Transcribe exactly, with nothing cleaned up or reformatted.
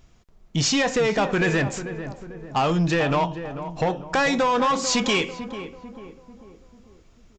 石屋製菓プレゼンツアウンジェイの北海道の四季。